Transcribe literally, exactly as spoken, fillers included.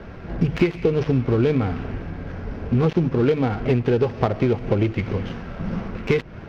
y que esto no es un problema, no es un problema entre dos partidos políticos, que